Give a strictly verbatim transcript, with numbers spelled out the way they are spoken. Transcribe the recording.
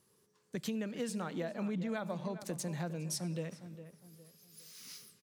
The kingdom is not yet, and we do have a hope that's in heaven someday.